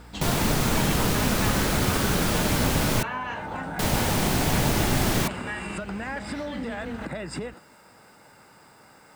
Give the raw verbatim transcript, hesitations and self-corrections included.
The national debt has hit